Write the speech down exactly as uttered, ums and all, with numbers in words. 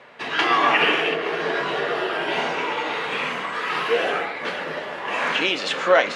Jesus Christ.